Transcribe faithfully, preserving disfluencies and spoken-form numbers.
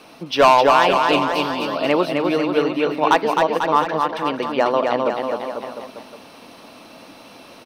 jawline in, in you, and it was, and it was really, really beautiful. I just love the contrast between the yellow and the blue.